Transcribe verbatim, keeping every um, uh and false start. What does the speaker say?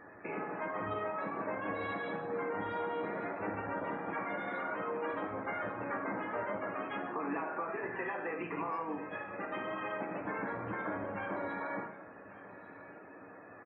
Con la actuación estelar de Big Mouth.